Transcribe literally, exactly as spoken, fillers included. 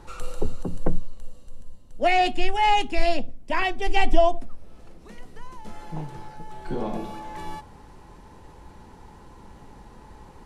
Wakey, wakey! Time to get up! Oh, God.